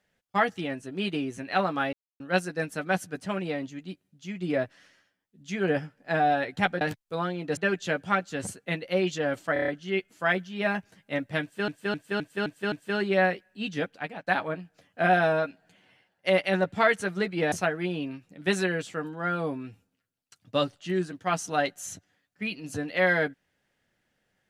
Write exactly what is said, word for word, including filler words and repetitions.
Parthians and Medes and Elamites, and residents of Mesopotamia and Judea, Judea, Judah, uh, Cappadocia, belonging to Cappadocia, Pontus, and Asia, Phrygia, Phrygia and Pamphylia, Egypt, I got that one, uh, and, and the parts of Libya, Cyrene, and visitors from Rome, both Jews and proselytes, Cretans and Arabs,